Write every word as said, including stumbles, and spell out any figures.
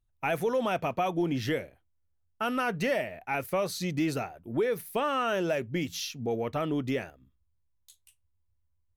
I follow my papa go Niger, and na there I first see desert wey fine like beach but water no dey am.